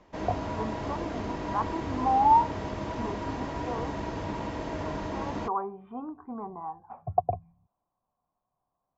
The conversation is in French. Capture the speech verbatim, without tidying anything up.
rapidement les suspects d'origine criminelle.